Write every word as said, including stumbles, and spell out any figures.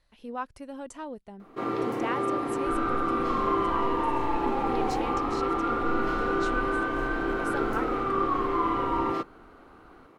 He walked to the hotel with them, to dazzling seas of perfume and flowers, under the enchanting shifting green of the trees, or some heartbreak.